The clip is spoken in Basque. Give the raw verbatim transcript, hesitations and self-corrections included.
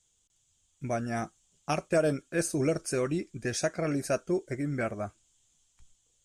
Baina, artearen ez ulertze hori desakralizatu egin behar da.